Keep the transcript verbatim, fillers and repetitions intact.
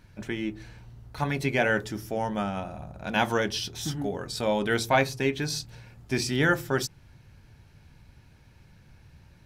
Country coming together to form a, an average mm-hmm. score. So there's five stages this year. First